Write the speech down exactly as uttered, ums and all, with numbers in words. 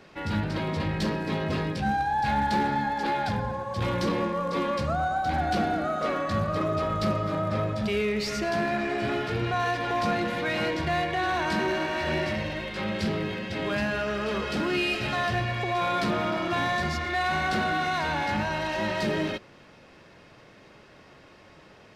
Dear sir, my boyfriend and I, well, we had a quarrel last night.